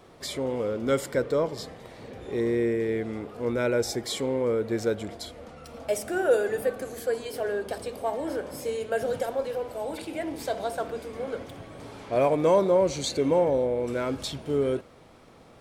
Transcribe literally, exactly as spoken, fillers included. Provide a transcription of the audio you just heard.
Section neuf quatorze et on a la section des adultes. Est-ce que euh, le fait que vous soyez sur le quartier Croix-Rouge, c'est majoritairement des gens de Croix-Rouge qui viennent ou ça brasse un peu tout le monde ? Alors non, non, justement, on est un petit peu